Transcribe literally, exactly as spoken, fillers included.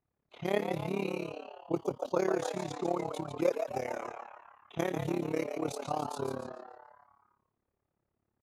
can he, with the players he's going to get there, can he make Wisconsin